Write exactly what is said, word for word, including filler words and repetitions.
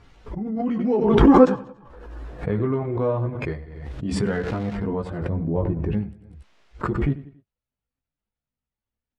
우리 모압으로 돌아가자. 에글론과 함께 이스라엘 땅에 들어와 살던 모압인들은 급히